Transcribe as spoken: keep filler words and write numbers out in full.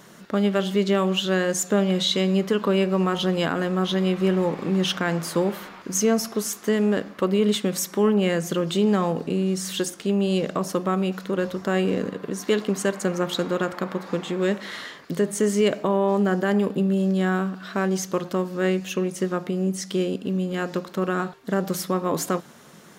ponieważ wiedział, że spełnia się nie tylko jego marzenie, ale marzenie wielu mieszkańców. W związku z tym podjęliśmy wspólnie z rodziną i z wszystkimi osobami, które tutaj z wielkim sercem zawsze do Radka podchodziły, decyzję o nadaniu imienia hali sportowej przy ulicy Wapienickiej imienia doktora Radosława Ostap.